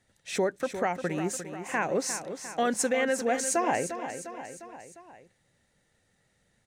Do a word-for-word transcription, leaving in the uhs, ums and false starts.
short for short properties, for properties house, house on Savannah's, on Savannah's west side. West side.